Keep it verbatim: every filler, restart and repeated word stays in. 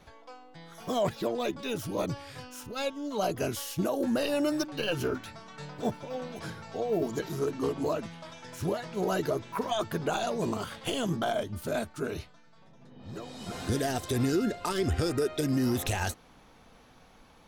Oh, you'll like this one. Sweating like a snowman in the desert. Oh, oh, this is a good one. Sweating like a crocodile in a handbag factory. No. Good afternoon, I'm Herbert the Newscaster.